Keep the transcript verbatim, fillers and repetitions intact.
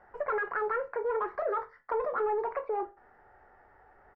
Supermarkt ein ganz pulsierender Skinhead vermittelt ein mulmiges Gefühl.